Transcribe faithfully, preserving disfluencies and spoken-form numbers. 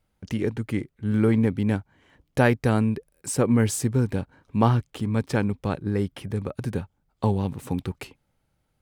T ꯑꯗꯨꯒꯤ ꯂꯣꯏꯅꯕꯤꯅ Titan ꯁꯕꯃꯔꯁꯤꯕꯜꯗ ꯃꯍꯥꯛꯀꯤ ꯃꯆꯥꯅꯨꯄꯥ ꯂꯩꯈꯤꯗꯕ ꯑꯗꯨꯗ ꯑꯋꯥꯕ ꯐꯣꯡꯗꯣꯛꯈꯤ ꯫